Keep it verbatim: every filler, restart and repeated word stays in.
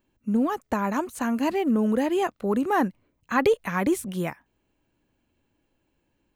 ᱱᱚᱶᱟ ᱛᱟᱲᱟᱢ ᱥᱟᱸᱜᱷᱟᱨ ᱨᱮ ᱱᱳᱝᱨᱟ ᱨᱮᱭᱟᱜ ᱯᱚᱨᱤᱢᱟᱱ ᱟᱹᱰᱤ ᱟᱹᱲᱤᱥ ᱜᱮᱭᱟ ᱾